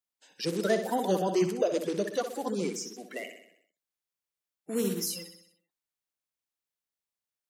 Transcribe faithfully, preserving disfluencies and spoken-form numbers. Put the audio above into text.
Je voudrais prendre rendez-vous avec le docteur Fournier, s'il vous plaît. Oui, monsieur.